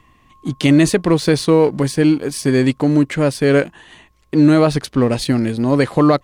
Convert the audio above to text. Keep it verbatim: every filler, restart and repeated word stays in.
y que en ese proceso pues él se dedicó mucho a hacer nuevas exploraciones, ¿no? Dejó lo,